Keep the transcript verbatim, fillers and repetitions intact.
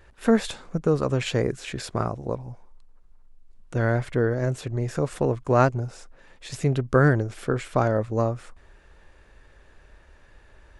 First, with those other shades, she smiled a little. Thereafter answered me so full of gladness, she seemed to burn in the first fire of love.